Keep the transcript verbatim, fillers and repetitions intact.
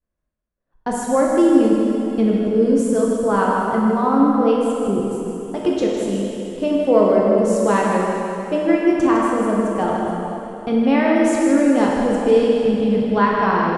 A swarthy youth in a blue silk blouse and long lace boots, like a gypsy, came forward with a swagger, fingering the tassels of his belt, and merrily screwing up his big, impudent black eyes.